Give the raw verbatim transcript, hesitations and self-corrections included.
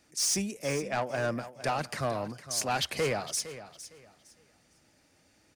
C A L M dot com slash chaos.